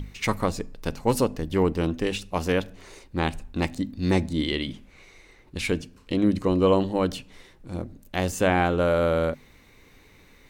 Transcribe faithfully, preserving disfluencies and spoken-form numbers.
csak azért, tehát hozott egy jó döntést azért, mert neki megéri. És hogy én úgy gondolom, hogy ezzel